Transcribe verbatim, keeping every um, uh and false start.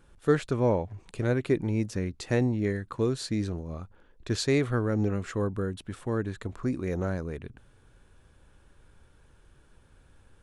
First of all, Connecticut needs a ten-year closed-season law to save her remnant of shorebirds before it is completely annihilated.